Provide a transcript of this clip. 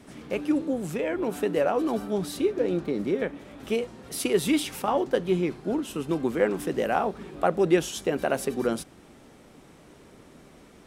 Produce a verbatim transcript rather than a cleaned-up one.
é que o governo federal não consiga entender que se existe falta de recursos no governo federal para poder sustentar a segurança.